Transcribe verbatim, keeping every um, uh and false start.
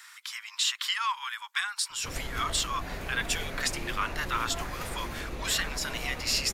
Kevin Shakir og Oliver Bernsen, Sofie Ørts og redaktør Christine Randa, der har stået for udsendelserne her de sidste